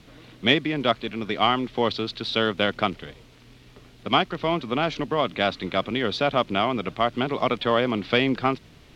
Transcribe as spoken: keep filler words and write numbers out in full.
may be inducted into the armed forces to serve their country. The microphones of the National Broadcasting Company are set up now in the Departmental Auditorium and Fame Conference.